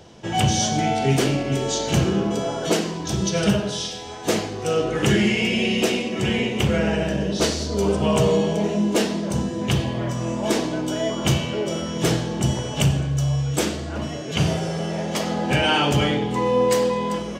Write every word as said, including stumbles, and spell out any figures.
Sweetly it's true to touch the green, green grass of home. Then I wait